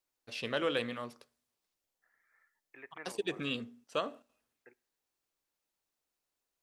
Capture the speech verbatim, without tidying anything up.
شمال ولا يمين قلت؟ الاتنين حاسس والله. الاتنين صح؟